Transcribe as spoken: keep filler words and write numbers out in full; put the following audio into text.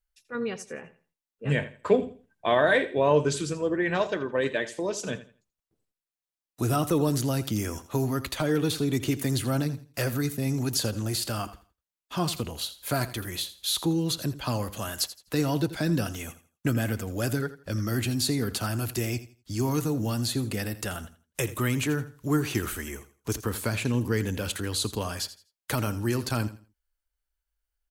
from yesterday. Yeah. yeah, cool. All right. Well, this was In Liberty and Health, everybody. Thanks for listening. Without the ones like you who work tirelessly to keep things running, everything would suddenly stop. Hospitals, factories, schools, and power plants, they all depend on you. No matter the weather, emergency, or time of day, you're the ones who get it done. At Grainger, we're here for you with professional-grade industrial supplies. Count on real-time